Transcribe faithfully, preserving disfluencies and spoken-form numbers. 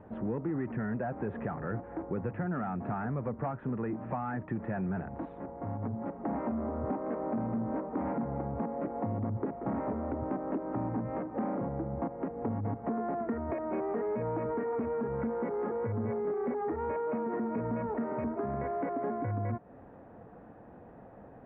will be returned at this counter with a turnaround time of approximately five to ten minutes.